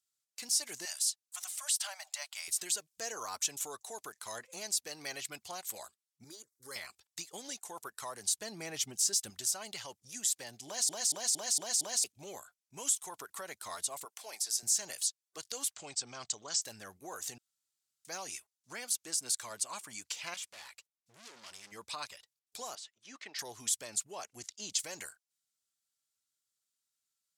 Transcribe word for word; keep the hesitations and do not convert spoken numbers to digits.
Consider this. For the first time in decades, there's a better option for a corporate card and spend management platform. Meet Ramp, the only corporate card and spend management system designed to help you spend less, less, less, less, less, less, more. Most corporate credit cards offer points as incentives, but those points amount to less than their worth in value. Ramp's business cards offer you cash back, real money in your pocket. Plus, you control who spends what with each vendor.